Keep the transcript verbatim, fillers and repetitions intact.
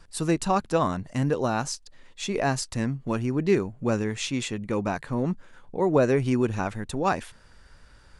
So they talked on, and at last she asked him what he would do, whether she should go back home, or whether he would have her to wife.